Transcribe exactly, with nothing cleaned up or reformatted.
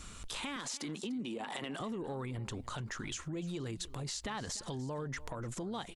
Caste in India and in other Oriental countries regulates by status a large part of the life.